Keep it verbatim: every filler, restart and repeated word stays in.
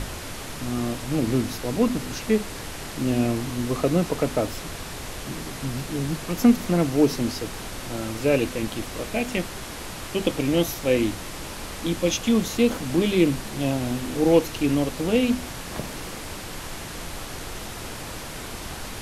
ну, люди свободно пришли в выходной покататься. Процентов, наверное, восемьдесят взяли коньки в прокате, кто-то принес свои. И почти у всех были уродские Нортвей.